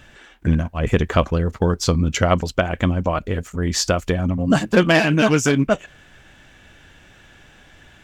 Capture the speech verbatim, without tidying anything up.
You know, I hit a couple airports on the travels back, and I bought every stuffed animal, not the man that was in